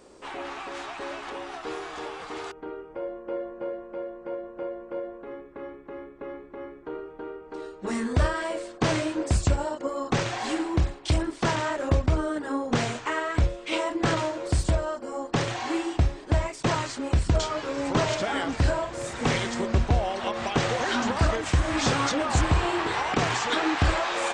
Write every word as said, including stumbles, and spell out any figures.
When life brings trouble, you can fight or run away. I have no struggle. Relax, watch me float away. First half, Page with the ball up by four. I'm coasting on a dream. I'm coasting.